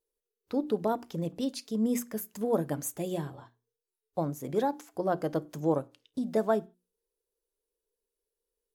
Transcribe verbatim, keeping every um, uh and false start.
Тут у бабкиной печки миска с творогом стояла. Он забирает в кулак этот творог и давай